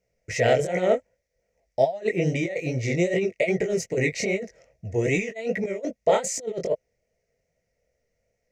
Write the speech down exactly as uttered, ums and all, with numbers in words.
हुशार जाणा, all India engineering entrance परिक्षेंत बरी रँक मेळोवन पास जालो तो.